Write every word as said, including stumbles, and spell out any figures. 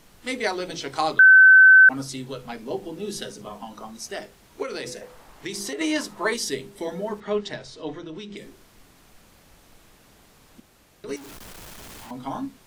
Maybe I live in Chicago. I want to see what my local news says about Hong Kong instead. What do they say? The city is bracing for more protests over the weekend. Really? Hong Kong?